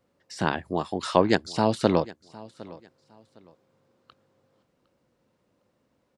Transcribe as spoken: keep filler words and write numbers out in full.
สายหัวของเขาอย่างเศร้าสลด